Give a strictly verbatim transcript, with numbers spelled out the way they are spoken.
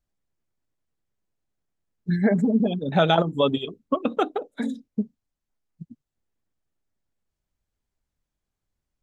العالم فاضي.